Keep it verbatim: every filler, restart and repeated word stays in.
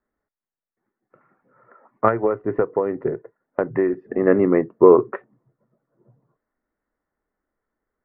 I was disappointed at this inanimate bulk.